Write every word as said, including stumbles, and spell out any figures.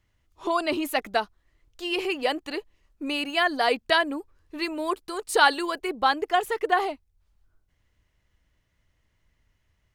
ਹੋ ਨਹੀਂ ਸਕਦਾ! ਕੀ ਇਹ ਯੰਤਰ ਮੇਰੀਆਂ ਲਾਈਟਾਂ ਨੂੰ ਰਿਮੋਟ ਤੋਂ ਚਾਲੂ ਅਤੇ ਬੰਦ ਕਰ ਸਕਦਾ ਹੈ?